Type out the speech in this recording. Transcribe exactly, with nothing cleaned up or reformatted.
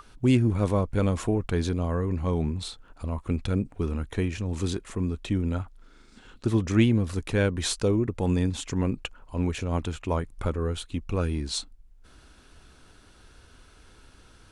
We who have our pianofortes in our own homes and are content with an occasional visit from the tuner, little dream of the care bestowed upon the instrument on which an artist like Paderewski plays.